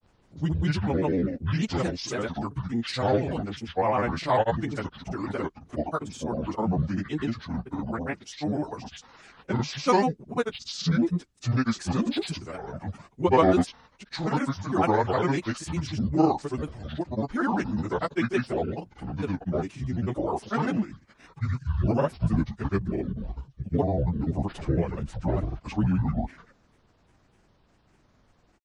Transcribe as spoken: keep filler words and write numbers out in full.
We we just don't know. We can't say that we're putting child and subscribe and shop and things that that parts of stores are moving into ranked stores. And so when it seemed to make sense to them, well, it's to try to figure out how to make things work for the short period that they they follow that making them more friendly. We're right to the head low. Long over time, it's right.